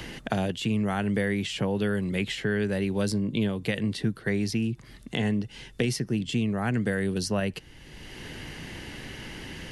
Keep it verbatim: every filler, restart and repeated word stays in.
uh, Gene Roddenberry's shoulder and make sure that he wasn't, you know, getting too crazy. And basically Gene Roddenberry was like,